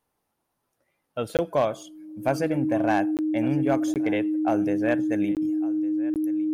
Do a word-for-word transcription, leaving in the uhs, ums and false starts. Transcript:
El seu cos va ser enterrat en un lloc secret al desert de Líbia.